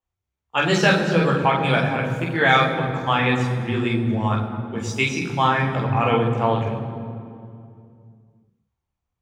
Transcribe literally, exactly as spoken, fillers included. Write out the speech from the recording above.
On this episode, we're talking about how to figure out what clients really want with Stacy Klein of Auto Intelligent.